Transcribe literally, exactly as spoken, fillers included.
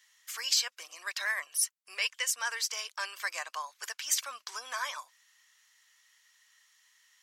Free shipping and returns. Make this Mother's Day unforgettable with a piece from Blue Nile.